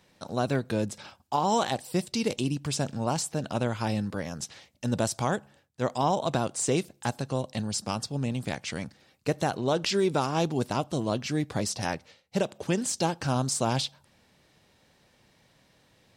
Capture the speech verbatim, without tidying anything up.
leather goods, all at fifty to eighty percent less than other high-end brands. And the best part? They're all about safe, ethical, and responsible manufacturing. Get that luxury vibe without the luxury price tag. Hit up quince.com slash